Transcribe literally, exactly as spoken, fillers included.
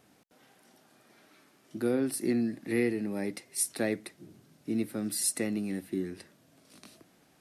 Girls in red and white striped uniforms standing in a field.